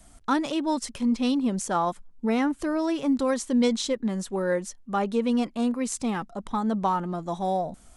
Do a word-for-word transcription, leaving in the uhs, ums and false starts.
Unable to contain himself, Ram thoroughly endorsed the midshipman's words by giving an angry stamp upon the bottom of the hole.